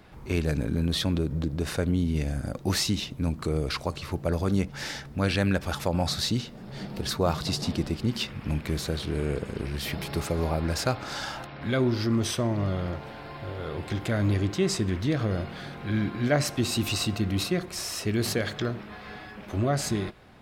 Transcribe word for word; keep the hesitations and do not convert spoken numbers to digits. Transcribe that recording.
Et la, la notion de, de, de famille aussi, donc euh, je crois qu'il ne faut pas le renier. Moi j'aime la performance aussi, qu'elle soit artistique et technique, donc ça je, je suis plutôt favorable à ça. Là où je me sens euh, euh, auquel cas un héritier, c'est de dire euh, la spécificité du cirque, c'est le cercle. Pour moi c'est